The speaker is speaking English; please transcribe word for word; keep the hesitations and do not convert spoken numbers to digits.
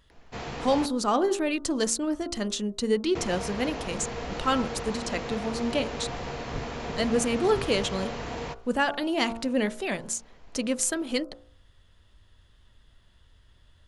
Holmes was always ready to listen with attention to the details of any case upon which the detective was engaged, and was able occasionally, without any active interference, to give some hint